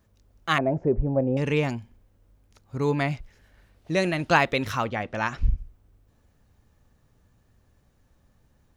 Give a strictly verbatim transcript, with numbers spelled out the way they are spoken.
อ่านหนังสือพิมพ์วันนี้เรื่องรู้ไหมเรื่องนั้นกลายเป็นข่าวใหญ่ไปละ